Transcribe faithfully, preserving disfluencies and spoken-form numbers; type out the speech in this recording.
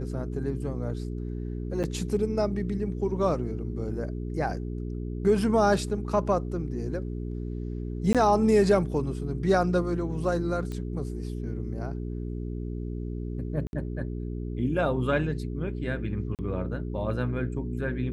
Sana televizyon karşısında. Böyle çıtırından bir bilim kurgu arıyorum böyle. Ya gözümü açtım, kapattım diyelim. Yine anlayacağım konusunu. Bir anda böyle uzaylılar çıkmasın istiyorum ya. İlla uzaylı çıkmıyor ki ya bilim kurgularda. Bazen böyle çok güzel bilim